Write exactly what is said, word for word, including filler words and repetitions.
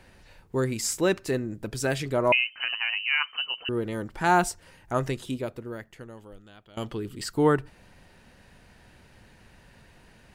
where he slipped and the possession got all through an errant pass. I don't think he got the direct turnover on that, but I don't believe we scored.